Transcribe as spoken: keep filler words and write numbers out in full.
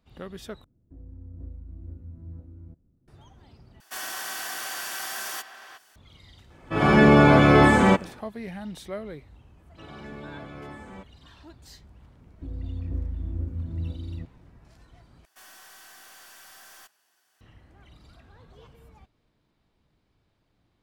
Don't be so... Just hover your hand slowly.